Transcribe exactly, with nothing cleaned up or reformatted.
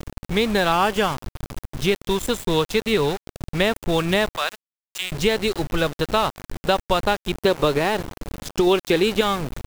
में नाराज हाँ जे तुस सोचदे हो मैं फोनै पर चीजें दी उपलब्धता दा पता कीते बगैर स्टोर चली जांग।